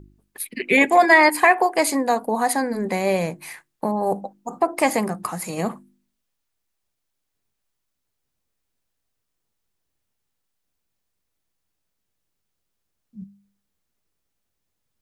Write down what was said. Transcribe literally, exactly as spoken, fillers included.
일본에 살고 계신다고 하셨는데, 어, 어떻게 생각하세요?